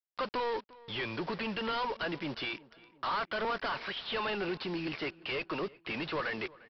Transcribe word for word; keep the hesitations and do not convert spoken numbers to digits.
ఎందుకు తింటున్నావు అనిపించి ఆ తర్వాత అసహ్యమైన రుచి మిగిల్చే కేకును తిని చూడండి.